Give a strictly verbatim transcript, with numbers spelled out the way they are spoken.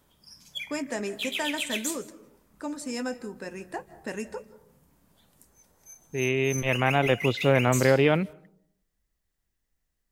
Cuéntame, ¿qué tal la salud? ¿Cómo se llama tu perrita? ¿Perrito? Sí, mi hermana le puso de nombre Orión.